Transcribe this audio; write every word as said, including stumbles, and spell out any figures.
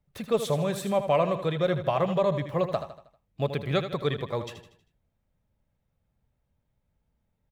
ଆର୍ଥିକ ସମୟସୀମା ପାଳନ କରିବାରେ ବାରମ୍ବାର ବିଫଳତା ମୋତେ ବିରକ୍ତ କରି ପକାଉଛି।